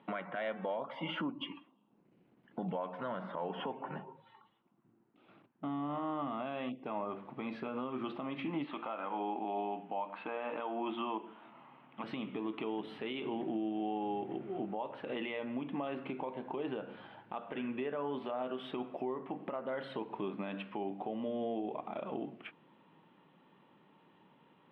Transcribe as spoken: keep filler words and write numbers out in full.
Muay Thai é boxe e chute. O boxe não, é só o soco, né? Ah, é, então, eu fico pensando justamente nisso, cara. O, o boxe é, é o uso, assim, pelo que eu sei, o, o, o boxe, ele é muito mais do que qualquer coisa, aprender a usar o seu corpo para dar socos, né? Tipo, como... O,